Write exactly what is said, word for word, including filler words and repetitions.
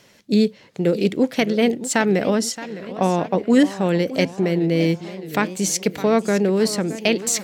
i et ukendt land sammen med os, og, og udholde, at man øh, faktisk skal prøve at gøre noget, som alt